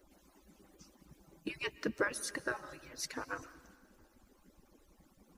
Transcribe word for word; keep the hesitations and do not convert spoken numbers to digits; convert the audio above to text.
You get the breast, because I know you just kind of